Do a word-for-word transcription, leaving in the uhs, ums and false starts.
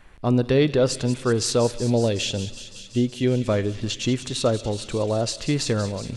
On the day destined for his self-immolation, V Q invited his chief disciples to a last tea ceremony.